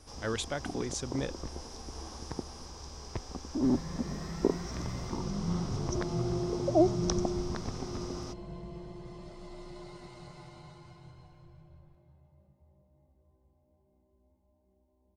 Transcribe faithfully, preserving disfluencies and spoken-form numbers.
I respectfully submit.